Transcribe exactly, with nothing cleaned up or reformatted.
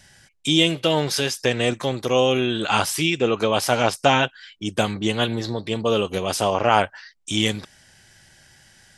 y entonces tener control así de lo que vas a gastar y también al mismo tiempo de lo que vas a ahorrar. Y